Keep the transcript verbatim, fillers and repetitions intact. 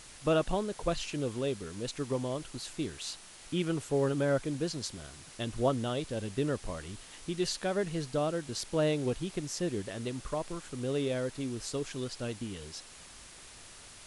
But upon the question of labor, Mister Grammont was fierce, even for an American businessman, and one night at a dinner party he discovered his daughter displaying what he considered an improper familiarity with socialist ideas.